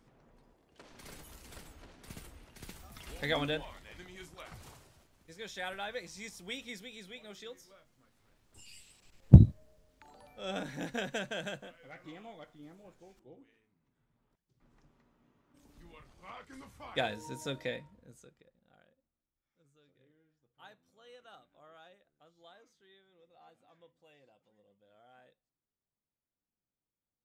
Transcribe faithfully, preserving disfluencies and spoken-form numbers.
I got one dead. He's gonna shadow dive it. He's weak, he's weak, he's weak, no shields. Uh, I got the ammo, I got the ammo, let's go, let's go. Guys, it's okay. It's okay. Alright. It's okay. I play it up, alright? I'm live streaming with I'm gonna play it up a little bit, alright?